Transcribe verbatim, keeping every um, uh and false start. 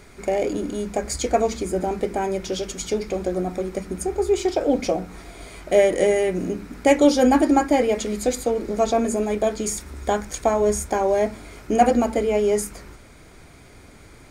I, I tak z ciekawości zadam pytanie, czy rzeczywiście uczą tego na Politechnice. Okazuje się, że uczą. Tego, że nawet materia, czyli coś, co uważamy za najbardziej tak trwałe, stałe, nawet materia jest